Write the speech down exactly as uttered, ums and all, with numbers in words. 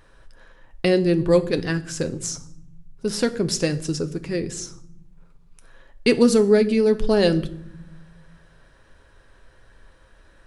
and in broken accents, the circumstances of the case. It was a regular planned